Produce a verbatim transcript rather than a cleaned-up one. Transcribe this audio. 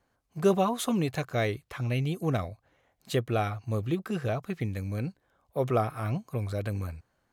गोबाव समनि थाखाय थांनायनि उनाव जेब्ला मोब्लिब गोहोआ फैफिनदोंमोन अब्ला आं रंजादोंमोन।